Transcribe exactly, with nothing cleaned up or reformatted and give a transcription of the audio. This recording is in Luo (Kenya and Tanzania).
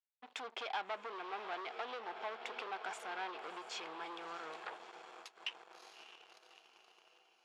Tuke Ababu na Mamba ne olimo paw tuke ma Kasarani odiechieng' manyoro.